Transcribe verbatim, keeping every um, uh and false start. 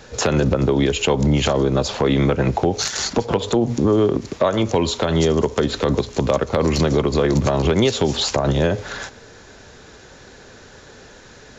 ceny będą jeszcze obniżały na swoim rynku. Po prostu ani polska, ani europejska gospodarka, różnego rodzaju branże nie są w stanie